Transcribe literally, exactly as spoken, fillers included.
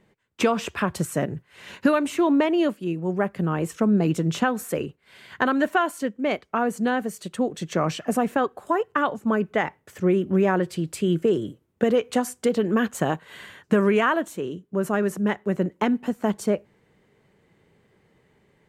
Josh Patterson, who I'm sure many of you will recognise from Made in Chelsea. And I'm the first to admit I was nervous to talk to Josh as I felt quite out of my depth re reality T V. But it just didn't matter. The reality was I was met with an empathetic,